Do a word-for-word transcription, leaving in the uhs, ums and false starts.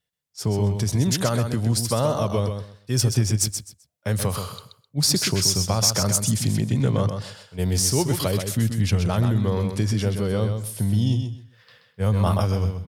So, so das, das nimmst du gar nicht bewusst wahr, aber das hat das jetzt einfach rausgeschossen, was ganz tief in mir drin war. Und ich habe mich so befreit gefühlt wie schon lange nicht mehr. Und das ist einfach ja, für mich ja, also